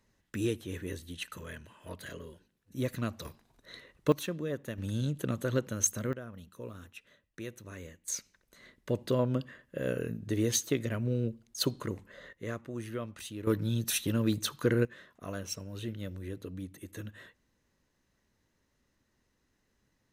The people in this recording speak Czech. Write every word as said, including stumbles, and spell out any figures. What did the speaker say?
pětihvězdičkovém hotelu. Jak na to? Potřebujete mít na tenhle ten starodávný koláč pět vajec, potom dvě stě gramů cukru. Já používám přírodní třtinový cukr, ale samozřejmě může to být i ten